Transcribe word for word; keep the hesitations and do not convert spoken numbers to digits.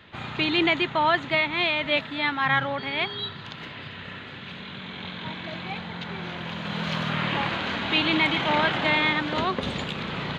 पीली नदी पहुंच गए हैं। ये देखिए हमारा रोड है, पीली नदी पहुंच गए हैं हम लोग।